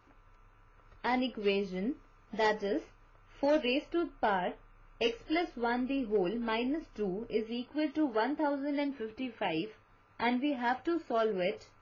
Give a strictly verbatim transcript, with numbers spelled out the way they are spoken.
an equation, that is four raised to the power x plus one the whole minus two is equal to one thousand fifty-five, and we have to solve it